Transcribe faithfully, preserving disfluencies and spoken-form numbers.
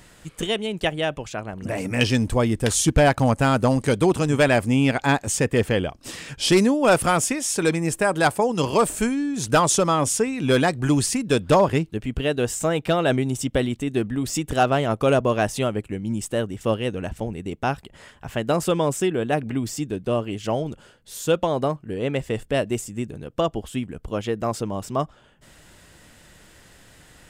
Très bien une carrière pour Charles Hamelin. Ben, imagine-toi, il était super content. Donc, d'autres nouvelles à venir à cet effet-là. Chez nous, Francis, le ministère de la Faune refuse d'ensemencer le lac Blue Sea de doré. Depuis près de cinq ans, la municipalité de Blue Sea travaille en collaboration avec le ministère des Forêts, de la Faune et des Parcs afin d'ensemencer le lac Blue Sea de doré jaune. Cependant, le M F F P a décidé de ne pas poursuivre le projet d'ensemencement.